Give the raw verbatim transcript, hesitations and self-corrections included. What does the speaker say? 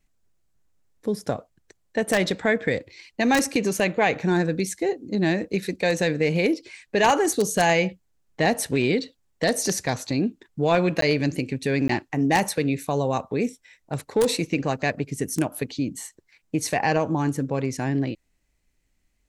Full stop. That's age appropriate. Now, most kids will say, great, can I have a biscuit? You know, if it goes over their head. But others will say, that's weird. That's disgusting. Why would they even think of doing that? And that's when you follow up with, of course you think like that because it's not for kids. It's for adult minds and bodies only.